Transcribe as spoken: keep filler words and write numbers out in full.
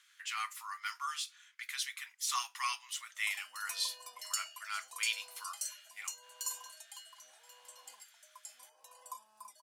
job for our members because we can solve problems with data, whereas we're not, we're not waiting for, you know,